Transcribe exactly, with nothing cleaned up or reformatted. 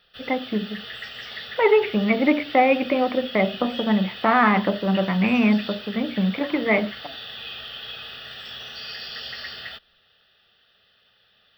expectativas. Mas enfim, na vida que segue tem outras festas. Posso fazer aniversário, posso fazer um casamento, posso fazer, enfim, o que eu quiser.